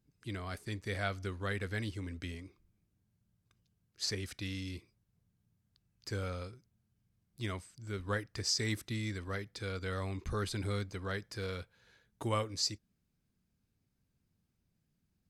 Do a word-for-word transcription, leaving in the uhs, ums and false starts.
you know, I think they have the right of any human being. Safety, to, you know, the right to safety, the right to their own personhood, the right to go out and seek.